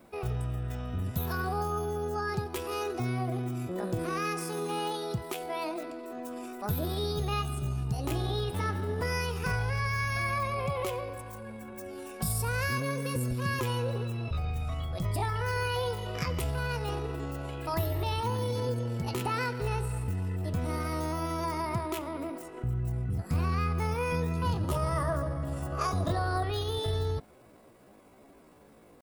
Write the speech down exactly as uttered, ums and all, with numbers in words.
Oh, what a tender, compassionate friend, for he met the needs of my heart. Shadowed this planet with joy and talent, for he made the darkness depart. So heaven came down and glory.